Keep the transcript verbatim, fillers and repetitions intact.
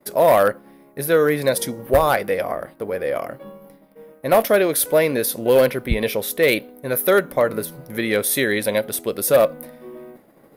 are, is there a reason as to why they are the way they are? And I'll try to explain this low entropy initial state in the third part of this video series. I'm going to have to split this up.